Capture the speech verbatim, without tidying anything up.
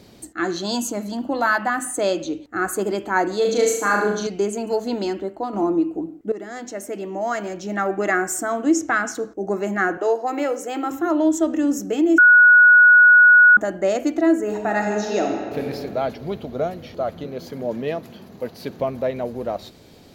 agência vinculada à sede, a Secretaria de Estado de Desenvolvimento Econômico. Durante a cerimônia de inauguração do espaço, o governador Romeu Zema falou sobre os benefícios que deve trazer para a região. Felicidade muito grande estar aqui nesse momento, participando da inauguração